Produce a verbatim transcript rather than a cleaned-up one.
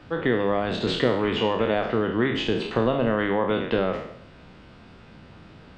Regularized Discovery's orbit after it reached its preliminary orbit uh,